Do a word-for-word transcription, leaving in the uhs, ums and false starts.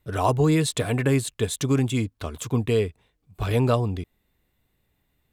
రాబోయే standardized test గురించి తలుచుకుంటే భయంగా ఉంది.